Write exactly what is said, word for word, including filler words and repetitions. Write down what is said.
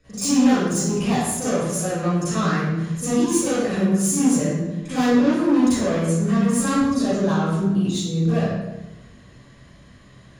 too young to be kept still for so long time, so he stayed at home with Susan, trying all the new toys and having samples read aloud from each new book.